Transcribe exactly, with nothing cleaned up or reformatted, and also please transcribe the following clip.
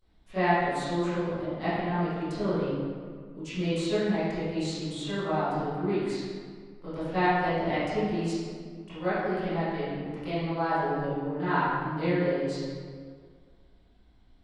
fact of social and economic utility, which made certain activities seem servile to the Greeks, but the fact that the activities directly connected with getting a livelihood were not in their days.